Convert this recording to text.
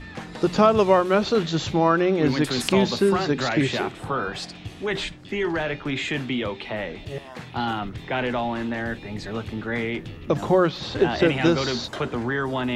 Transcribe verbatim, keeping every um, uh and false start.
The title of our message this morning is we Excuses, to the front Excuses. Drive shaft first, which theoretically should be okay. Yeah. Um, got it all in there. Things are looking great. Of know. course, it's uh, anyhow, this... go to put the rear one in.